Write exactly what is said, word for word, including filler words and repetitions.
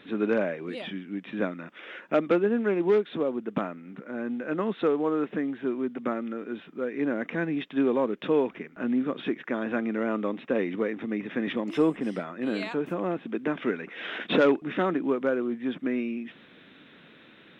of the Day, which yeah. is, which is out now. Um, but they didn't really work so well with the band, and and also one of the things that with the band was that, you know, I kind of used to do a lot of talking, and you've got six guys hanging around on stage waiting for me to finish what I'm talking about, you know. Yeah. So I thought, well, that's a bit daft, really. So we found it worked better with just me